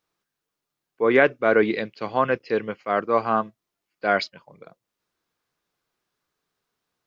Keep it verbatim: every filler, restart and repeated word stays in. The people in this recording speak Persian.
باید برای امتحان ترم فردا هم درس میخوندم.